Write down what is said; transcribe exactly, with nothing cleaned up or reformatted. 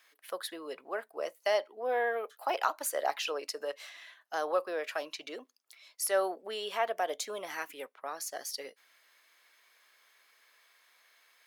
folks we would work with that were quite opposite, actually, to the uh, work we were trying to do. So we had about a two and a half year process to